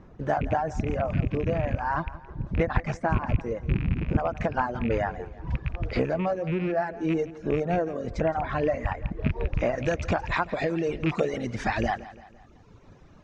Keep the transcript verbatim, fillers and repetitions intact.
daadaasi gudaheeda dhinac kasta ahaatee nabad ka qaadan bayaanay ciidamada Puntland iyo dadweynaha wada jirana waxaan leeyahay dadka xaq waxay u leeyihiin dhulkooda inay difaacdaan